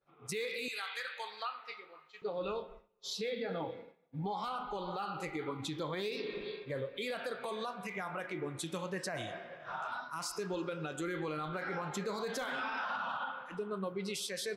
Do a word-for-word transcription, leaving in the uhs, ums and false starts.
যে এই রাতের কল্যাণ থেকে বঞ্চিত হলো সে যেন মহা কল্যাণ থেকে বঞ্চিত হয়ে গেল। এই রাতের কল্যাণ থেকে আমরা কি বঞ্চিত হতে চাই? আসতে বলবেন না, জোরে বলেন, আমরা কি বঞ্চিত হতে চাই? এজন্য নবীজি শেষের